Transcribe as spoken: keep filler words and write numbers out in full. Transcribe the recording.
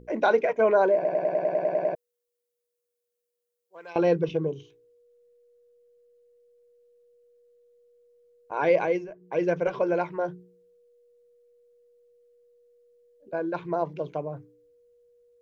انت عليك اكله وانا علي وانا عليا البشاميل. عاي... عايز عايزه فراخ ولا لحمه؟ لا، اللحمه افضل طبعا.